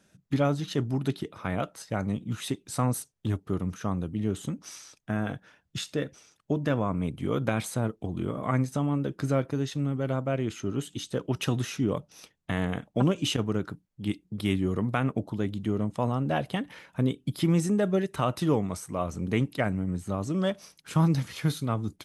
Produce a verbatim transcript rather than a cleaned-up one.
Birazcık şey buradaki hayat yani yüksek lisans yapıyorum şu anda biliyorsun. Ee, işte o devam ediyor, dersler oluyor. Aynı zamanda kız arkadaşımla beraber yaşıyoruz. İşte o çalışıyor. Ee, onu işe bırakıp ge- geliyorum. Ben okula gidiyorum falan derken hani ikimizin de böyle tatil olması lazım. Denk gelmemiz lazım ve şu anda biliyorsun abla